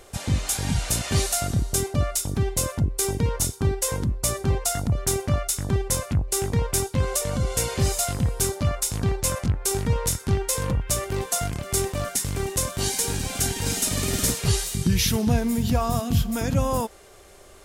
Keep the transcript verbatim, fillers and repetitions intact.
Հիշում եմ յար մերով